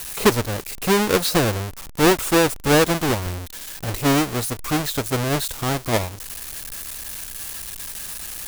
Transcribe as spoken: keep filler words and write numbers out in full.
Kiverdek, king of Salem, brought forth bread and wine, and he was the priest of the Most High God.